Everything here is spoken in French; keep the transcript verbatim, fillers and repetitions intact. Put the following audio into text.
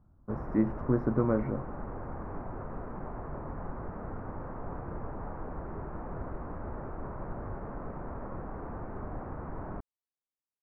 J'ai trouvé ça dommage.